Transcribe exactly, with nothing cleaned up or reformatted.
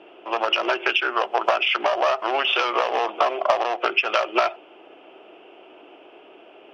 Azərbaycana keçir və buradan şimala Rusiya və oradan Avropa ölkələrinə